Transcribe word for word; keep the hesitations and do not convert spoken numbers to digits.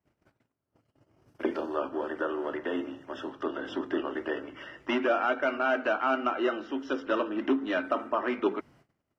Tidak akan ada anak yang sukses dalam hidupnya tanpa ridho